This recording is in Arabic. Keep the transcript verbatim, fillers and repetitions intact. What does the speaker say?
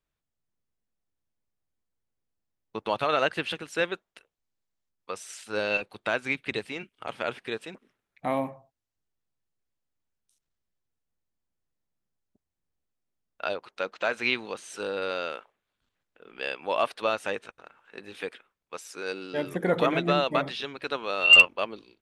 كنت معتمد على الاكل بشكل ثابت. بس آه، كنت عايز اجيب كرياتين. عارف عارف الكرياتين؟ اه. ايوه، كنت كنت عايز اجيبه، بس آه، وقفت بقى ساعتها. هي دي الفكره. بس هي ال... الفكرة كنت كلها بعمل ان بقى بعد انت الجيم كده ب... بعمل